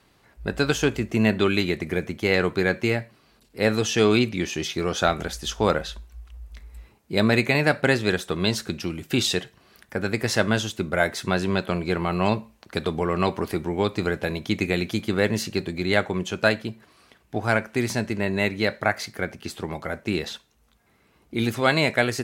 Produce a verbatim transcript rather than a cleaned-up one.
Μετέδωσε ότι την εντολή για την κρατική αεροπειρατεία έδωσε ο ίδιος ο ισχυρός άνδρας της χώρας. Η Αμερικανίδα πρέσβυρα στο Μίνσκ, Τζούλι Φίσερ, καταδίκασε αμέσως την πράξη μαζί με τον Γερμανό και τον Πολωνό Πρωθυπουργό, τη Βρετανική, τη Γαλλική κυβέρνηση και τον Κυριάκο Μητσοτάκη, που χαρακτήρισαν την ενέργεια πράξη κρατικής τρομοκρατίας. Η Λιθουανία κάλεσε